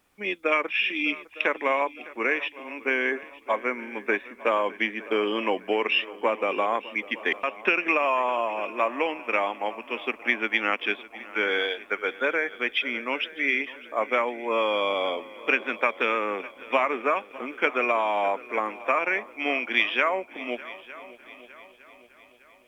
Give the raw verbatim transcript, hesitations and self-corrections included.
dar și chiar la București, unde avem vestita vizită în Obor și coada la Mititei. La târg la, la Londra am avut o surpriză din acest punct de, de vedere. Vecinii noștri aveau uh, prezentată varza încă de la plantare, cum o îngrijeau, cum o